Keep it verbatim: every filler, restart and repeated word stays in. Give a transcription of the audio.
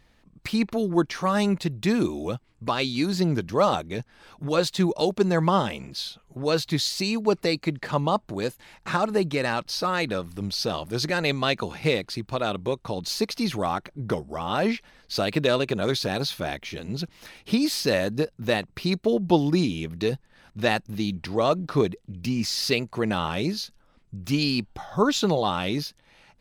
people were trying to do by using the drug was to open their minds, was to see what they could come up with. How do they get outside of themselves? There's a guy named Michael Hicks. He put out a book called sixties Rock, Garage, Psychedelic, and Other Satisfactions. He said that people believed that the drug could desynchronize, depersonalize,